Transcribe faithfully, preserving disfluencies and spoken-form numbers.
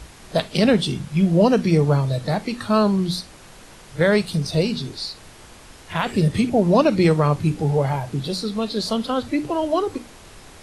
that energy. You want to be around that. That becomes very contagious. Happiness. People want to be around people who are happy just as much as sometimes people don't want to be.